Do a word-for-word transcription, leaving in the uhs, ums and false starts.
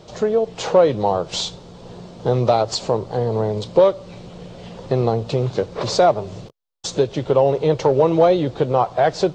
Industrial trademarks, and that's from Ayn Rand's book in nineteen fifty-seven. That you could only enter one way, you could not exit